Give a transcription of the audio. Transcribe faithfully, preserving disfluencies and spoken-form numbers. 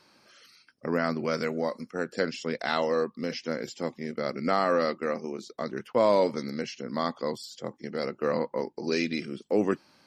around whether what potentially our Mishnah is talking about a Nara, a girl who was under twelve, and the Mishnah in Makos is talking about a girl, a lady who's over